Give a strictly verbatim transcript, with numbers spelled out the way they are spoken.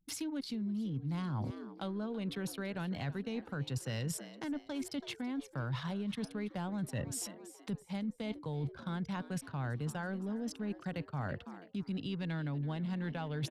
gives you what you need now, a low interest rate on everyday purchases, and a place to transfer high interest rate balances. The PenFed Gold contactless card is our lowest rate credit card. You can even earn a one hundred dollars